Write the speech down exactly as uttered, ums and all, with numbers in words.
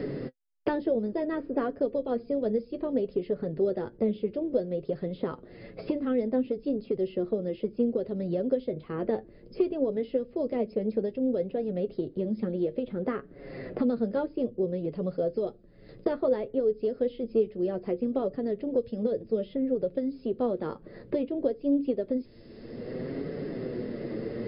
当时我们在纳斯达克播报新闻的西方媒体是很多的，但是中文媒体很少。新唐人当时进去的时候呢，是经过他们严格审查的，确定我们是覆盖全球的中文专业媒体，影响力也非常大。他们很高兴我们与他们合作。再后来又结合世界主要财经报刊的中国评论做深入的分析报道，对中国经济的分析。